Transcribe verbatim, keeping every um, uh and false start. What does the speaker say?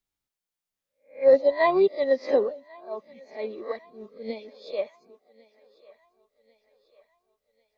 Roedd y newid yn y tywydd fel petai wedi'n gwneud lles.